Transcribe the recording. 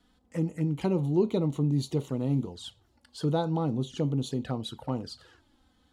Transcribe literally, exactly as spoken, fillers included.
and, and kind of look at them from these different angles. So with that in mind, let's jump into Saint Thomas Aquinas.